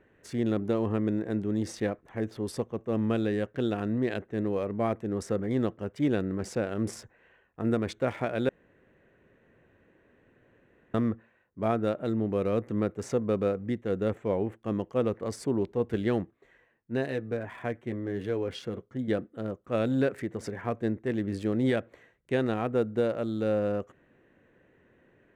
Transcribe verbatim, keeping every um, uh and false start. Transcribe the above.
نبدأها من إندونيسيا، حيث سقط ما لا يقل عن مئة وأربعة وسبعين قتيلا مساء أمس عندما اجتاح آلاف بعد المباراة، ما تسبب بتدافع وفق ما قالت السلطات اليوم. نائب حاكم جاوا الشرقية قال في تصريحات تلفزيونية كان عدد